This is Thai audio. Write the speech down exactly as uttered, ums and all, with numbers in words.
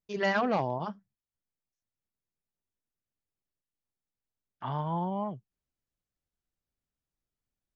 มีแล้วเหรออ๋อ